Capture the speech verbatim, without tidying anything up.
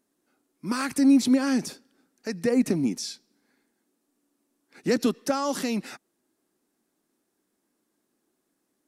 Maakte niets meer uit. Het deed hem niets. Je hebt totaal geen